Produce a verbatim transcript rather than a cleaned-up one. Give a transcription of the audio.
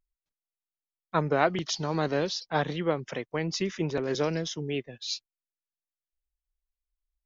Amb hàbits nòmades arriba amb freqüència fins a les zones humides.